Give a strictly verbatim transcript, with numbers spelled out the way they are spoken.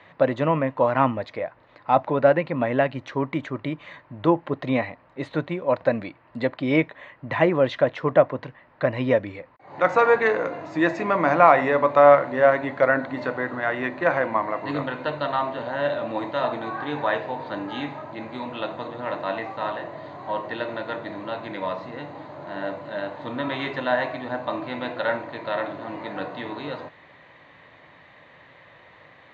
परिजनों में कोहराम मच गया। आपको बता दें कि महिला की छोटी छोटी दो पुत्रियां हैं, स्तुति और तन्वी, जबकि एक ढाई वर्ष का छोटा पुत्र कन्हैया भी है। डॉक्टर साहब कि सीएससी में महिला आई है, बताया गया है कि करंट की चपेट में आई है, क्या है मामला? देखिए, मृतक का नाम जो है मोहिता अग्निहोत्री, वाइफ ऑफ संजीव, जिनकी उम्र लगभग जो है अड़तालीस साल है और तिलक नगर बिधुना की निवासी है। सुनने में ये चला है कि जो है पंखे में करंट के कारण जो है उनकी मृत्यु हो गई।